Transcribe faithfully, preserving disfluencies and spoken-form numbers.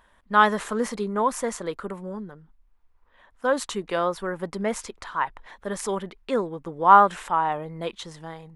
Neither Felicity nor Cecily could have worn them. Those two girls were of a domestic type that assorted ill with the wildfire in nature's vein.